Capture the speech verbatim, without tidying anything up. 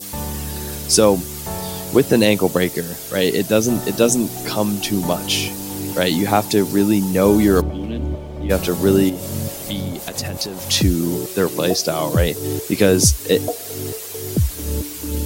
So with an ankle breaker, right, it doesn't it doesn't come too much, right? You have to really know your opponent. You have to really be attentive to their play style, right? Because it